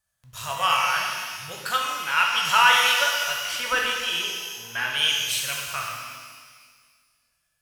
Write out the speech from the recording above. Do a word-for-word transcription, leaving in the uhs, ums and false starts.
भवान् मुखं नापिधायैव अक्षिवदिति न मे विश्रम्भः।